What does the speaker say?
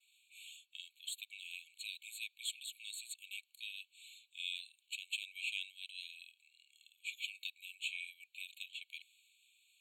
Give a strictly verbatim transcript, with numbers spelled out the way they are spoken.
पुस्तकालय आमच्या आधीच एपिसोड्समध्ये असेच अनेक छान छान विषयांवर शिक्षण तज्ज्ञांची विद्यार्थ्यांची